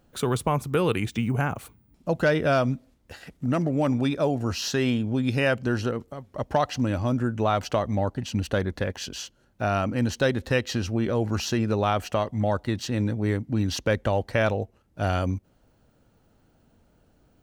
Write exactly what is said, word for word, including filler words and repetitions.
or responsibilities do you have? Okay. Um, number one, we oversee, we have, there's a, a, approximately one hundred livestock markets in the state of Texas. Um, in the state of Texas, we oversee the livestock markets and we we inspect all cattle. Um,